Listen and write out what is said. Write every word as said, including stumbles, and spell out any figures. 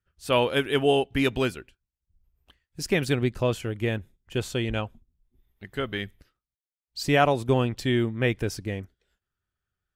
So it, it will be a blizzard. This game's going to be closer again, just so you know. It could be. Seattle's going to make this a game.